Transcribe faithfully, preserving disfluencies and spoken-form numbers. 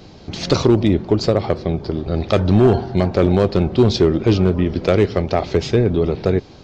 تفتخروا به بكل صراحه، فهمت، نقدموه معناتها المواطن التونسي والاجنبي بطريقه نتاع فساد ولا طريقه